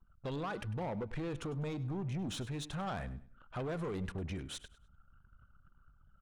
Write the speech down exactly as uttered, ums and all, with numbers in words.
The light Bob appears to have made good use of his time, however introduced.